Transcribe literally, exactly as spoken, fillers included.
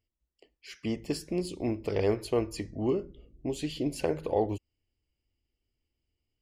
Spätestens um dreiundzwanzig Uhr muss ich in Sankt Augustin sein.